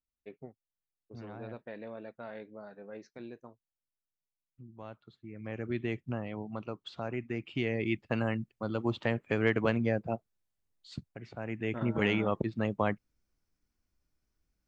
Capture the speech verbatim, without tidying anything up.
देखूं तो हाँ सोचा था यार, पहले वाला का एक बार रिवाइज कर लेता हूँ। बात तो सही है, मेरे भी देखना है वो, मतलब सारी देखी है इथन हंट, मतलब उस टाइम फेवरेट बन गया था। पर सारी हाँ देखनी हाँ पड़ेगी हाँ। वापस, नए पार्ट।